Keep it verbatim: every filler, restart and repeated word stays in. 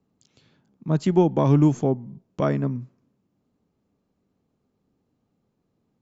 Maci bought bahulu for Bynum